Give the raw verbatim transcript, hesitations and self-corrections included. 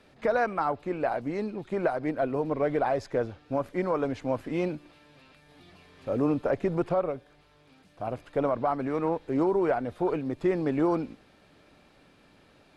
كلام مع وكيل لاعبين، وكيل لاعبين قال لهم الراجل عايز كذا، موافقين ولا مش موافقين؟ فقالوا له انت اكيد بتهرج، تعرف تتكلم أربعة مليون يورو يعني فوق ال مئتين مليون